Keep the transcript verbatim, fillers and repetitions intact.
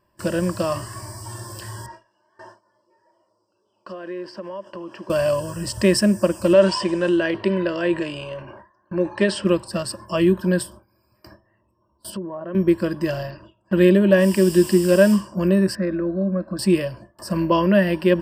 करण का कार्य समाप्त हो चुका है और स्टेशन पर कलर सिग्नल लाइटिंग लगाई गई है। मुख्य सुरक्षा आयुक्त ने शुभारंभ भी कर दिया है। रेलवे लाइन के विद्युतीकरण होने से लोगों में खुशी है। संभावना है कि अब